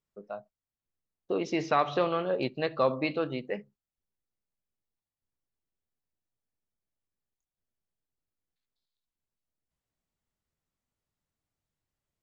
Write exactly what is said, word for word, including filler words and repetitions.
होता है। तो इस हिसाब से उन्होंने इतने कप भी तो जीते।